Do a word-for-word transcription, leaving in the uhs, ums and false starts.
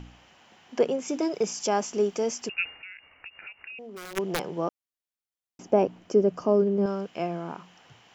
The incident is just latest to the rail network, dates back to the colonial era.